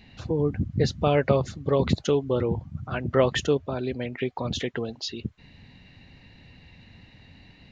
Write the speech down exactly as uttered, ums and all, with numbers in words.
Ford is part of Broxtowe Borough and Broxtowe parliamentary constituency.